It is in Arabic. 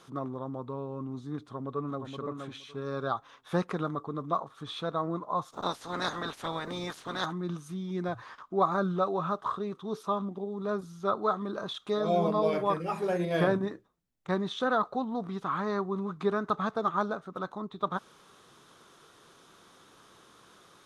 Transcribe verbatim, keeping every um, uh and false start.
رمضان وزينة رمضان انا والشباب في الشارع. فاكر لما كنا بنقف في الشارع ونقصقص ونعمل فوانيس ونعمل زينة وعلق وهات خيط وصمغ ولزق واعمل اشكال اه والله ونور. كان احلى ايام. كان كان الشارع كله بيتعاون والجيران، طب هات انا اعلق في بلكونتي، طب